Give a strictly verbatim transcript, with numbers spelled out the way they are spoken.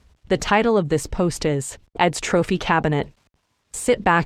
The title of this post is Ed's Trophy Cabinet. Sit back